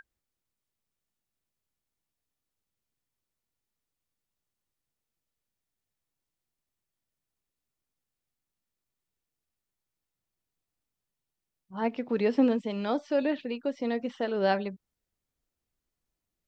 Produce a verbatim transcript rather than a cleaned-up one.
Ah, qué curioso, entonces no solo es rico, sino que es saludable.